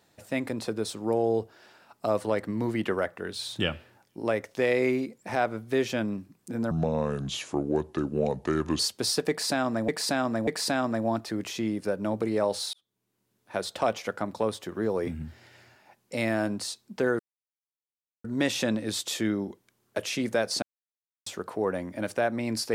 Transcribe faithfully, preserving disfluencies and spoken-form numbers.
think into this role of like movie directors. Yeah. Like they have a vision in their minds for what they want. They have a specific sound they sound they sound they want to achieve that nobody else has touched or come close to really. Mm-hmm. And their mission is to achieve that sound recording. And if that means they